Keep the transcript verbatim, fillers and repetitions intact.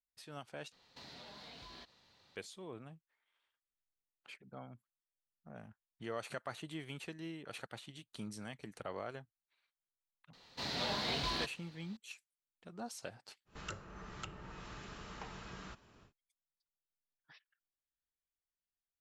Se na festa, pessoas, né? Acho que dá um. É. E eu acho que a partir de vinte ele. Acho que a partir de quinze, né? Que ele trabalha. Fecha em vinte, já dá certo.